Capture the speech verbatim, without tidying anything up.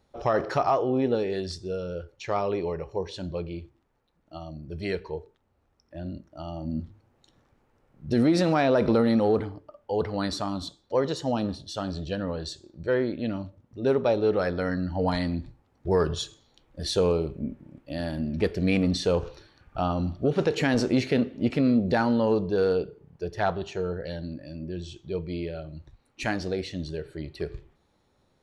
Part ka'auila is the trolley or the horse and buggy, um, the vehicle. And um, the reason why I like learning old old Hawaiian songs, or just Hawaiian songs in general, is very, you know, little by little I learn Hawaiian words, and so and get the meaning. So um, we'll put the translate. You can you can download the the tablature, and and there's there'll be um, translations there for you too.